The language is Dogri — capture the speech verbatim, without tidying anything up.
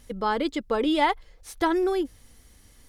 दे बारे च पढ़ियै सटन्न होई।